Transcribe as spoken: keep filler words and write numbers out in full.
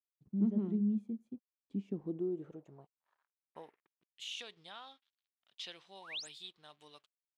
ні за три Мгм. місяці, ті, що годують грудьми. О, Щодня чергова вагітна або